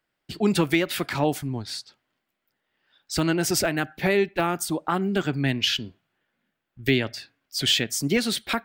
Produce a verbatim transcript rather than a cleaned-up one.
dich unter Wert verkaufen musst, sondern es ist ein Appell dazu, andere Menschen wert zu schätzen. Jesus packt